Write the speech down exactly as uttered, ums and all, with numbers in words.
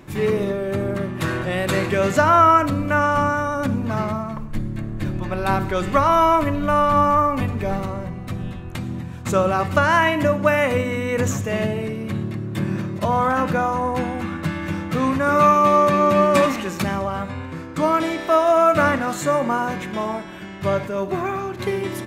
fear. And it goes on and on and on, but my life goes wrong and long and gone. So I'll find a way to stay, or I'll go, who knows? Cause now I'm twenty-four, I know so much more, but the world keeps